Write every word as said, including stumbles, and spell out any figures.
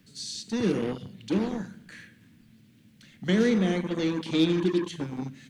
still dark. Mary Magdalene came to the tomb